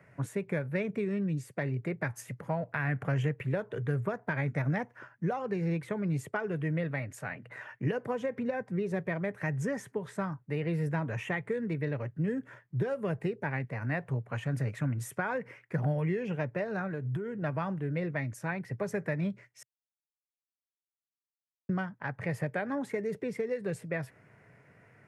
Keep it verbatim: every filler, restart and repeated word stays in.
On sait que vingt et une municipalités participeront à un projet pilote de vote par Internet lors des élections municipales de deux mille vingt-cinq. Le projet pilote vise à permettre à dix pour cent des résidents de chacune des villes retenues de voter par Internet aux prochaines élections municipales qui auront lieu, je rappelle, hein, le deux novembre deux mille vingt-cinq. C'est pas cette année. Après cette annonce, il y a des spécialistes de cybersécurité